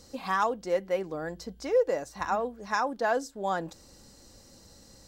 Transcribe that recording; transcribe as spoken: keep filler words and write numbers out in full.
How did they learn to do this? How, how does one